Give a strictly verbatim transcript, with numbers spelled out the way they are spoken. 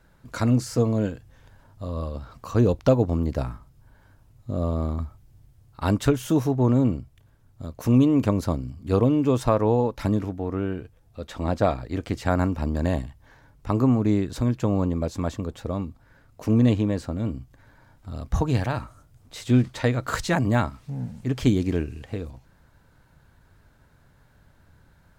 가능성을 어, 거의 없다고 봅니다. 어, 안철수 후보는 어, 국민 경선 여론조사로 단일 후보를 어, 정하자 이렇게 제안한 반면에 방금 우리 성일종 의원님 말씀하신 것처럼 국민의힘에서는 어, 포기해라. 지지율 차이가 크지 않냐 이렇게 얘기를 해요.